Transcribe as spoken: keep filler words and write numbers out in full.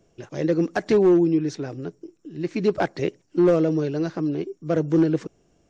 la waaye ndegam atte woowuñu lislaam nag li fi dib atte loola mooy la nga xam ne barab bu ne la fa